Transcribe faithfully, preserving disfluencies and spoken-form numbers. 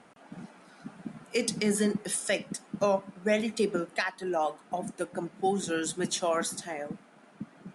It is in effect a veritable catalogue of the composer's mature style.